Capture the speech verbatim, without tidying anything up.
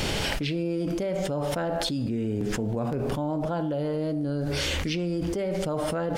J'étais fort fatigué, faut voir reprendre haleine. J'étais fort fatigué.